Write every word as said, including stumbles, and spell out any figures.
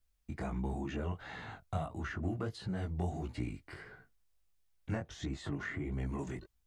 říkám bohužel, a už vůbec ne bohutík. Nepřísluší mi mluvit